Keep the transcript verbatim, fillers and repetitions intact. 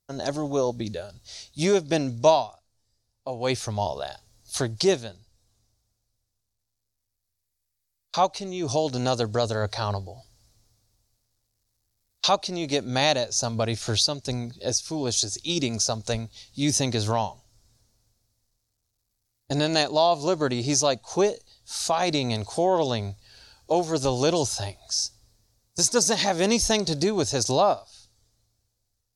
and ever will be done. You have been bought away from all that, forgiven. How can you hold another brother accountable? How can you get mad at somebody for something as foolish as eating something you think is wrong? And in that law of liberty, he's like, quit fighting and quarreling over the little things. This doesn't have anything to do with his love.